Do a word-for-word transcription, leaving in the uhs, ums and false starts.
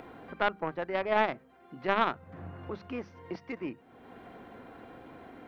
अस्पताल पहुंचा दिया गया है, जहां उसकी स्थिति